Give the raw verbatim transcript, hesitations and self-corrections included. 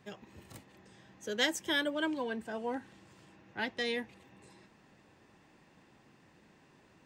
Yep. So that's kind of what I'm going for right there.